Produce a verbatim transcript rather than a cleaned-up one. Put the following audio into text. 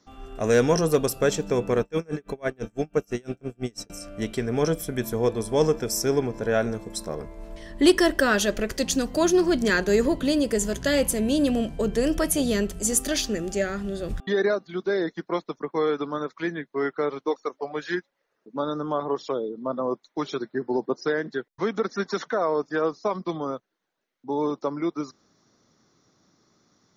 Але я можу забезпечити оперативне лікування двом пацієнтам в місяць, які не можуть собі цього дозволити в силу матеріальних обставин. Лікар каже, практично кожного дня до його клініки звертається мінімум один пацієнт зі страшним діагнозом. Є ряд людей, які просто приходять до мене в клініку і кажуть: доктор, поможіть, в мене немає грошей. В мене от куча таких було пацієнтів. Вибір це тяжка, от я сам думаю, бо там люди з